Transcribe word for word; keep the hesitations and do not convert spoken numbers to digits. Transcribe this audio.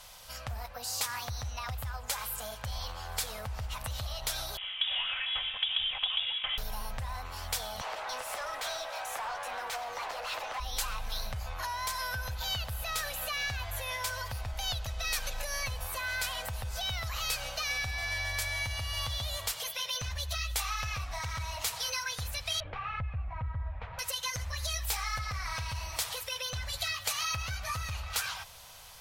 What was shiny, now it's all rusted. Did you have to hit me? Even rub it in so deep, salt in the wound like you're laughing right at me. Oh, it's so sad to think about the good times, you and I. Cause baby, now we got bad blood. You know we used to be bad love. But take a look what you've done. Cause baby, now we got bad blood.